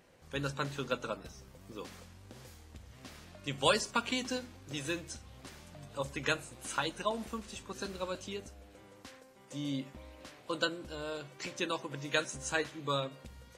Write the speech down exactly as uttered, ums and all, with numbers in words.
wenn das Pantheon gerade dran ist. So. Die Voice-Pakete, die sind auf den ganzen Zeitraum fünfzig Prozent rabattiert. Die und dann äh, kriegt ihr noch über die ganze Zeit über